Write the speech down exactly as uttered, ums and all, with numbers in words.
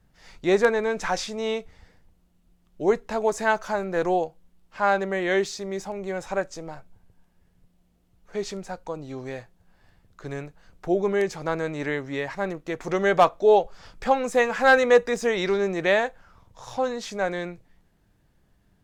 예전에는 자신이 옳다고 생각하는 대로 하나님을 열심히 섬기며 살았지만 회심 사건 이후에 그는 복음을 전하는 일을 위해 하나님께 부름을 받고 평생 하나님의 뜻을 이루는 일에 헌신하는